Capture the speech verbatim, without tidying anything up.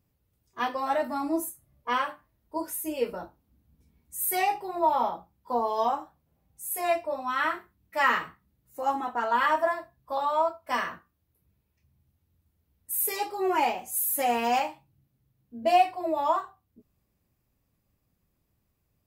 Agora, vamos à cursiva. C com O, có. C com A, cá. Forma a palavra coca. C com E, sé. B com O,